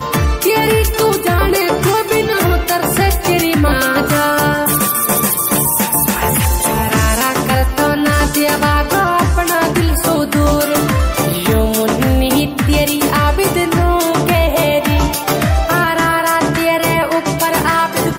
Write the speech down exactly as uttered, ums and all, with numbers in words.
तेरी तू जाने तो बिना उतर से तेरी माजा करारा कर तो ना दिया भागो अपना दिल सो दूर यो मुन्नी तेरी आबिद नो गहरी आरारा तेरे ऊपर आबिद